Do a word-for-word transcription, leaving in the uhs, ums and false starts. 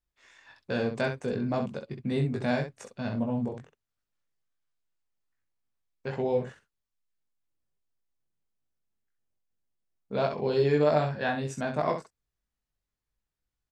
آه، بتاعت المبدأ اتنين بتاعت آه، مروان بابلو. في حوار. لا، وايه بقى يعني سمعتها اكتر.